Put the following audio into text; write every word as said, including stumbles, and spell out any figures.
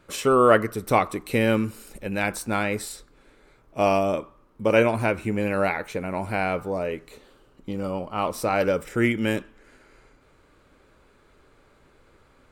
Sure, I get to talk to Kim, and that's nice. Uh, but I don't have human interaction. I don't have, like, you know, outside of treatment.